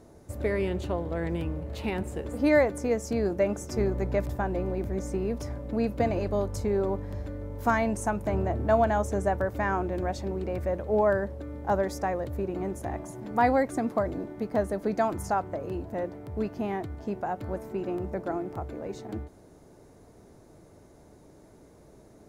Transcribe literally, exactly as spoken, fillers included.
Experiential learning chances. Here at C S U, thanks to the gift funding we've received, we've been able to find something that no one else has ever found in Russian wheat aphid or other stylet feeding insects. My work's important because if we don't stop the aphid, we can't keep up with feeding the growing population.